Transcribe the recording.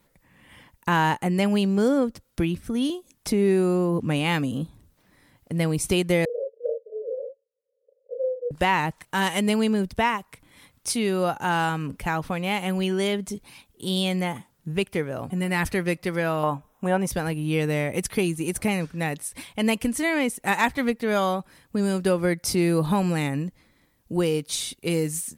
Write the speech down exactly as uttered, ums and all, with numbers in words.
Uh, and then we moved briefly to Miami. And then we stayed there back. Uh, and then we moved back to um, California. And we lived in Victorville. And then after Victorville, we only spent like a year there. It's crazy. It's kind of nuts. And then consider my, uh, after Victorville, we moved over to Homeland, which is